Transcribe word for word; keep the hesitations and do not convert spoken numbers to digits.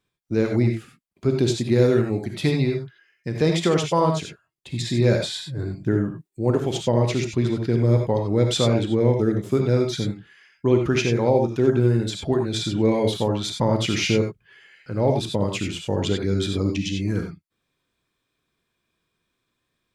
that we've put this together and will continue. And thanks to our sponsor, T C S. And they're wonderful sponsors. Please look them up on the website as well. They're in the footnotes, and really appreciate all that they're doing and supporting us as well as far as the sponsorship and all the sponsors as far as that goes as O G G N.